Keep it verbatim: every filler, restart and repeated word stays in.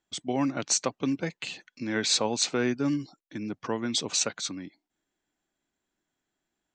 He was born at Stappenbeck, near Salzwedel in the province of Saxony.